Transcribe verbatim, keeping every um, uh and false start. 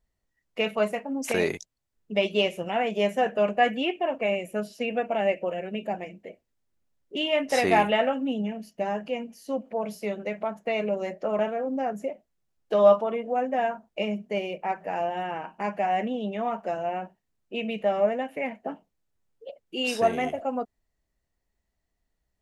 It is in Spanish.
que fuese como que Sí. belleza, una belleza de torta allí, pero que eso sirve para decorar únicamente. Y Sí. entregarle a los niños, cada quien su porción de pastel o de toda redundancia, toda por igualdad, este, a cada, a cada niño, a cada invitado de la fiesta. Y Sí. igualmente como